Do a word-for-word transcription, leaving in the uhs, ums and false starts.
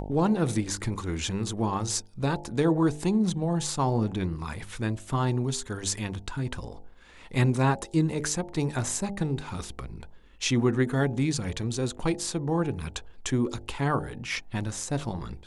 One of these conclusions was that there were things more solid in life than fine whiskers and a title, and that in accepting a second husband, she would regard these items as quite subordinate to a carriage and a settlement.